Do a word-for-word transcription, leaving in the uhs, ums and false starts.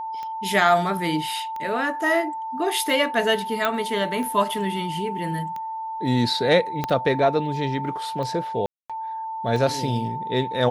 Já uma vez. Eu até gostei, apesar de que realmente ele é bem forte no gengibre, né? Isso, é, então a pegada no gengibre costuma ser forte. Mas É. assim, ele é